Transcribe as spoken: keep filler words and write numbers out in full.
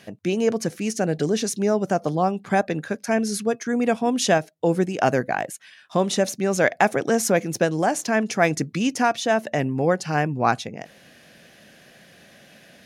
And being able to feast on a delicious meal without the long prep and cook times is what drew me to Home Chef over the other guys. Home Chef's meals are effortless, so I can spend less time trying to be Top Chef and more time watching it.